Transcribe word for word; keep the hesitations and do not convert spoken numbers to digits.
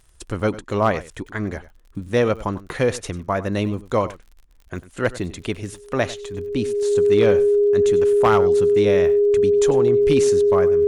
This provoked Goliath to anger, who thereupon cursed him by the name of God, and threatened to give his flesh to the beasts of the earth and to the fowls of the air, to be torn in pieces by them.